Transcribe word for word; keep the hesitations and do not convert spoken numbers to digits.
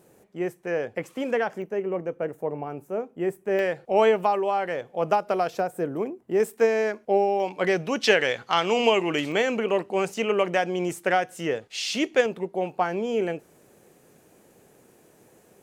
este extinderea criteriilor de performanță, este o evaluare odată la șase luni, este o reducere a numărului membrilor consiliilor de administrație și pentru companiile